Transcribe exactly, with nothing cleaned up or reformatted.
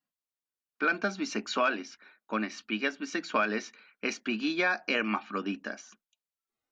Plantas bisexuales, con espigas bisexuales; espiguilla hermafroditas.